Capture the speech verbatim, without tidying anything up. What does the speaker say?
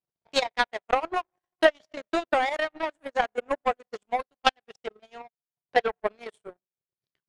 οποία κάθε χρόνο το Ινστιτούτο Έρευνας Βυζαντινού Πολιτισμού του Πανεπιστημίου Πελοποννήσου.